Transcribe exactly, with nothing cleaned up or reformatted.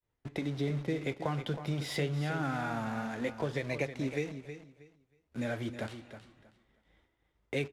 intelligente e quanto ti insegna le cose negative nella vita. E